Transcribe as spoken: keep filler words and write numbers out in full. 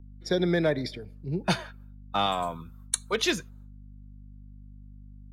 ten to midnight Eastern. Mm-hmm. um, which is